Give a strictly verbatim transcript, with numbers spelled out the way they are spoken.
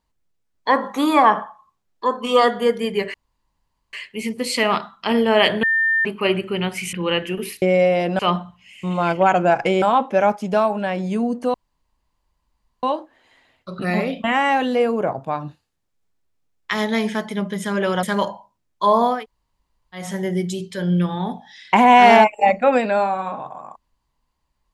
Oddio, oddio, oddio, oddio, oddio. Mi sento scema. Allora, non di quelli di cui non si satura, giusto? Eh, no, ma guarda, eh, no, però ti do un aiuto. Ok. Non è l'Europa. Eh, no, infatti non pensavo all'ora, pensavo o Alessandria d'Egitto, no. Eh, Eh, come no?